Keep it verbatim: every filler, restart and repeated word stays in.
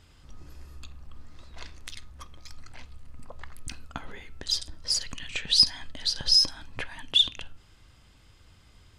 Aribe's signature scent is a sun-drenched